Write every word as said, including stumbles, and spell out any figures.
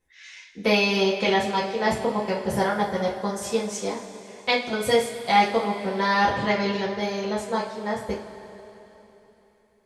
de que las máquinas como que empezaron a tener conciencia. Entonces hay como que una rebelión de las máquinas de